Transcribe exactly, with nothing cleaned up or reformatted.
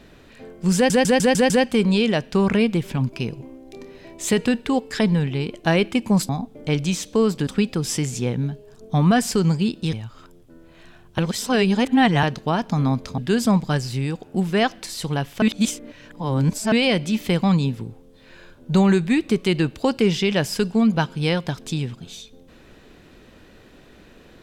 Vous atteignez la Torre de Flanqueo. Cette tour crénelée a été construite, elle dispose de truites au seizième, en maçonnerie irrégulière. À la droite en entrant deux embrasures ouvertes sur la façade à différents niveaux, dont le but était de protéger la seconde barrière d'artillerie.